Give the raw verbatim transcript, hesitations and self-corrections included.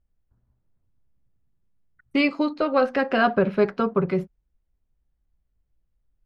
Sí, justo Huesca queda perfecto porque